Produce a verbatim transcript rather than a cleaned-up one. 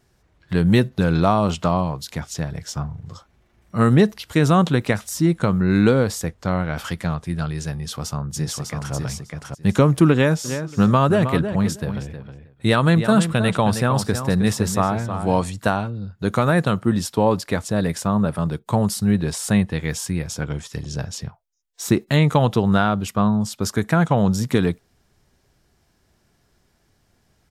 Le mythe de l'âge d'or du quartier Alexandre. Un mythe qui présente le quartier comme le secteur à fréquenter dans les années soixante-dix et quatre-vingts. Mais comme tout le reste, je me demandais à quel point c'était vrai. Et en même temps, je prenais conscience que c'était nécessaire, voire vital, de connaître un peu l'histoire du quartier Alexandre avant de continuer de s'intéresser à sa revitalisation. C'est incontournable, je pense, parce que quand on dit que le